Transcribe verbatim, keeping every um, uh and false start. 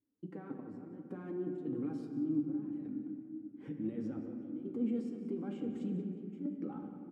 Říká o zametání před vlastním prahem. Nezapomínejte, že jsem ty vaše příběhy četla.